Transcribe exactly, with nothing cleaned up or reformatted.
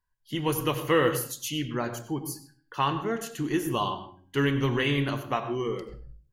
He was the first Chib Rajput convert to Islam during the reign of Babur.